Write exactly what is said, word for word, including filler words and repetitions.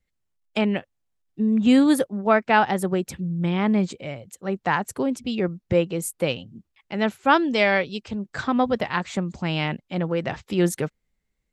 and use workout as a way to manage it. Like that's going to be your biggest thing. And then from there, you can come up with an action plan in a way that feels good.